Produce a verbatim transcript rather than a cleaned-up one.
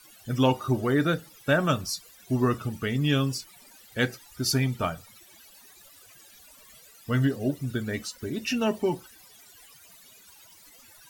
and lock away the demons who were companions at the same time. When we open the next page in our book,